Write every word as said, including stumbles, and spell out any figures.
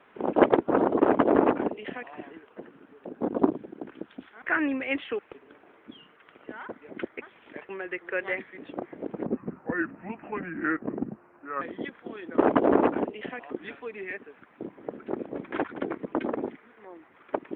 Die ga ik... Ik kan niet meer inzoeken. Ja? Ik zeg met de kudde. Oh, je voelt gewoon die hitte. Ja. Nee, hier voel je nou. Die ga ik... Hier voel je die hitte.